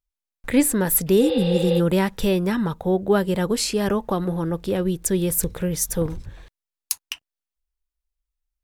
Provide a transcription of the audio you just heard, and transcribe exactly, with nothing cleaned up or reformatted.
Christmas Day nĩ mĩthenya ũrĩa Kenya makũngũagĩra gũciarwo kwa mũhonokia witũ Yesu Kristo.